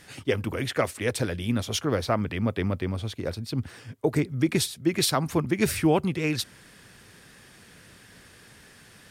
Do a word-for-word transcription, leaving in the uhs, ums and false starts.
jamen du kan ikke skaffe flertal alene, og så skal du være sammen med dem og dem og dem, og så skal jeg altså ligesom, okay, hvilket, hvilket samfund, hvilket fjorten ideals